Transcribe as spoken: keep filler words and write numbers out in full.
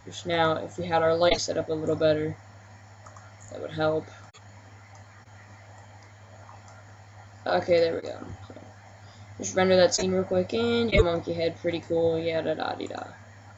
Which now, if we had our light set up a little better, that would help. Okay, there we go. So, just render that scene real quick in. Yeah, monkey head, pretty cool. Yeah, da da da da.